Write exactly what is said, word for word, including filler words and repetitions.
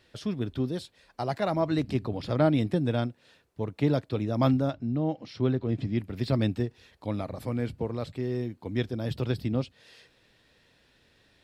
sus virtudes, a la cara amable que, como sabrán y entenderán, porque la actualidad manda, no suele coincidir precisamente con las razones por las que convierten a estos destinos